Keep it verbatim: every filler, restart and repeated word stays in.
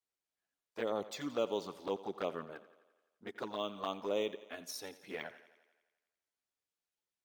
There are two levels of local government, Miquelon-Langlade and Saint-Pierre.